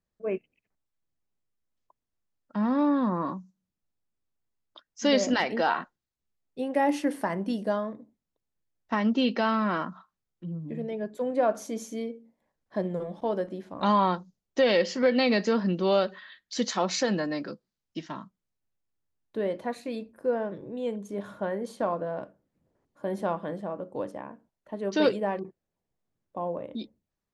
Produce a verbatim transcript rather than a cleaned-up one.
位。哦，所以是对，应哪个啊？应该是梵蒂冈，梵蒂冈啊？嗯，就是那个宗教气息很浓厚的地方。哦，对，是不是那个就很多去朝圣的那个地方？对，它是一个面积很小的、很小很小的国家，它就被意就大利包围。